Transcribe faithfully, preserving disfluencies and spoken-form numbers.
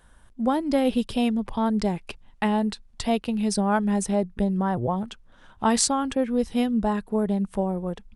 One day he came upon deck, and, taking his arm as had been my wont, I sauntered with him backward and forward.